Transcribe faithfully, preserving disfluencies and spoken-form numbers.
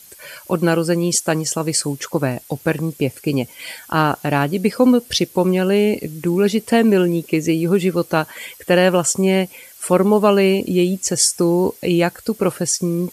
od narození Stanislavy Součkové, operní pěvkyně. A rádi bychom připomněli důležité milníky z jejího života, které vlastně formovaly její cestu, jak tu profesní,